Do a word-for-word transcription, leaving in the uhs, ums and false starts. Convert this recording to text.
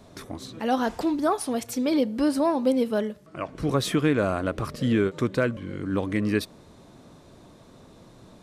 France. Alors à combien sont estimés les besoins en bénévoles ? Alors pour assurer la, la partie totale de l'organisation